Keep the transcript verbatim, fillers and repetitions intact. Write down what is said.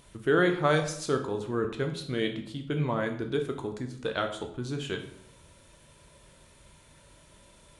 The very highest circles were attempts made to keep in mind the difficulties of the actual position.